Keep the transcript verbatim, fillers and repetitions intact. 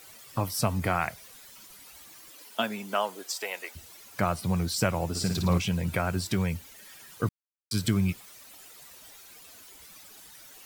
of some guy. I mean, notwithstanding. God's the one who set all this into motion, and God is doing, or is doing